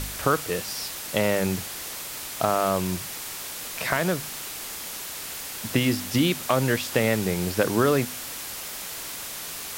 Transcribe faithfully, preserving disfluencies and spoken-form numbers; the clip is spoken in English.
purpose and um, kind of these deep understandings that really